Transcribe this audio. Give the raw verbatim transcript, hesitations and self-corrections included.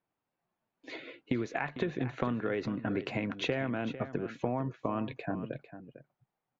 He was active in fundraising and became chairman of the Reform Fund Canada.